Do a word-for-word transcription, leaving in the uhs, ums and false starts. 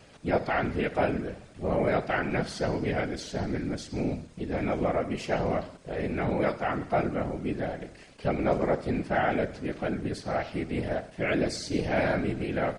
يطعن في قلبه وهو يطعن نفسه بهذا السهم المسموم. إذا نظر بشهوة فإنه يطعن قلبه بذلك. كم نظرة فعلت بقلب صاحبها فعل السهام بلا